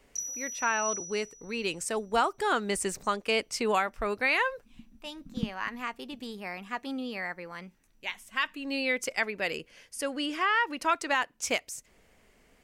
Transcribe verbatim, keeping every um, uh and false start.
Your child with reading. So welcome, Missus Plunkett, to our program. Thank you. I'm happy to be here, and Happy New Year, everyone. Yes, Happy New Year to everybody. So we have, we talked about tips.